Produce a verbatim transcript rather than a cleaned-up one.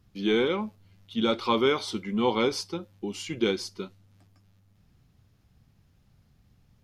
rivière qui la traverse du nord-est au sud-est.